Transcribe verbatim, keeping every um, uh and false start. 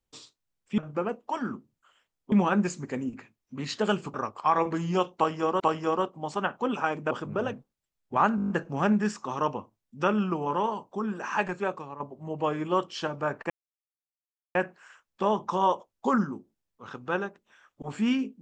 في دبابات كله، في مهندس ميكانيكا بيشتغل في كرك عربيات طيارات طيارات مصانع كل حاجه، ده واخد بالك؟ وعندك مهندس كهرباء ده اللي وراه كل حاجه فيها كهرباء، موبايلات، شبكات، طاقه، كله واخد بالك؟ وفي